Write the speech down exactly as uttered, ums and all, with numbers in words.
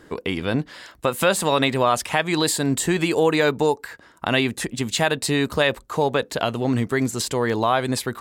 even. But first of all, I need to ask, have you listened to the audiobook? I know you've, t- you've chatted to Claire Corbett, uh, the woman who brings the story alive in this recording.